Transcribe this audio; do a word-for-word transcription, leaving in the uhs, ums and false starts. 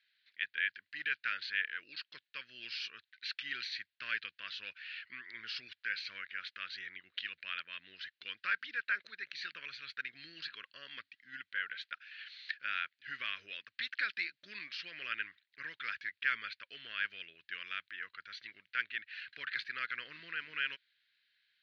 Että et pidetään se uskottavuus, skillsit, taitotaso mm, suhteessa oikeastaan siihen niin kuin kilpailevaan muusikkoon. Tai pidetään kuitenkin sillä tavalla sellaista niin kuin muusikon ammattiylpeydestä ää, hyvää huolta. Pitkälti kun suomalainen rock lähti käymään sitä omaa evoluution läpi, joka tässä niin kuin tämänkin podcastin aikana on moneen moneen